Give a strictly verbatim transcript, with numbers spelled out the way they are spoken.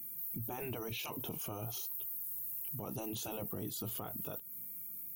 Bender is shocked at first, but then celebrates the fact that